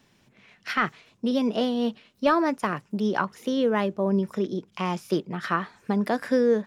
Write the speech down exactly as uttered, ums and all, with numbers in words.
ค่ะ ดี เอ็น เอ ย่อมาจาก Deoxyribonucleic acid นะคะ มันก็คือ